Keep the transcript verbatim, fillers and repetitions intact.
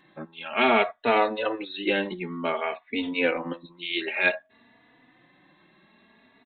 Nniɣ aɛeṭṭar n Meẓyan yemma ɣef yiniɣem-nni yelhan.